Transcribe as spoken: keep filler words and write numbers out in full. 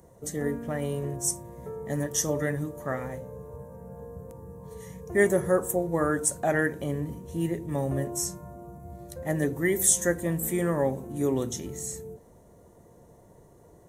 military planes, and the children who cry. Hear the hurtful words uttered in heated moments, and the grief-stricken funeral eulogies.